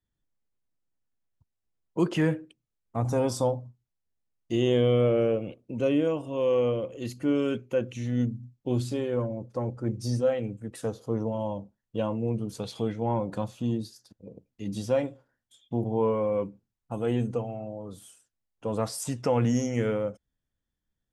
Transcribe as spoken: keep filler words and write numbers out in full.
Ok, intéressant. Et euh, d'ailleurs, euh, est-ce que tu as dû bosser en tant que design, vu que ça se rejoint, il y a un monde où ça se rejoint, graphiste euh, et design, pour euh, travailler dans, dans un site en ligne? euh,